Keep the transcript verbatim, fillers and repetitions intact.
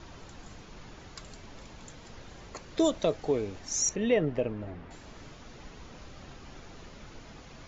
Кто такой Слендермен?